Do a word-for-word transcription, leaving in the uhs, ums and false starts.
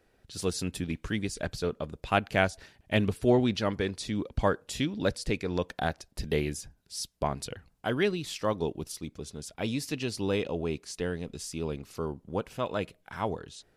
just listen to the previous episode of the podcast. And before we jump into part two, let's take a look at today's sponsor. I really struggle with sleeplessness. I used to just lay awake staring at the ceiling for what felt like hours.